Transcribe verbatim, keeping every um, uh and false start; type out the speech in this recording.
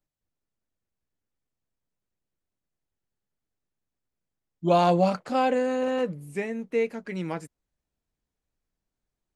うわ、わかる。前提確認マジ